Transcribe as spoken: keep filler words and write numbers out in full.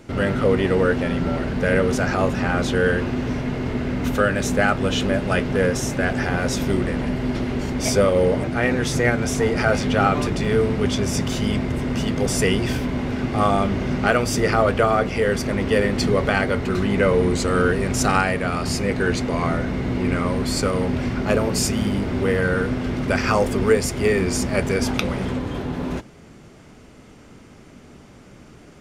bring Cody to work anymore, that it was a health hazard for an establishment like this that has food in it. So I understand the state has a job to do, which is to keep people safe. Um, I don't see how a dog hair is going to get into a bag of Doritos or inside a Snickers bar, you know, so I don't see where the health risk is at this point.